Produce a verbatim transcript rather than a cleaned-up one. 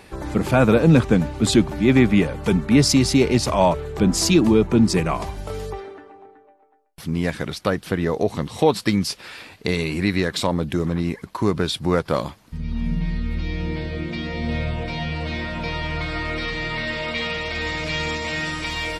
Vir verdere inligting besoek w w w punt b c c s a punt co punt z a. nege, is tyd vir jou oggend godsdiens en hierdie week saam met Dominee Kobus Botha.